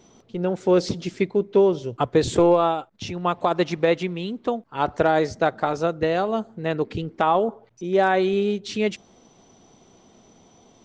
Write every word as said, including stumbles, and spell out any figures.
que não fosse dificultoso. A pessoa tinha uma quadra de badminton atrás da casa dela, né, no quintal, e aí tinha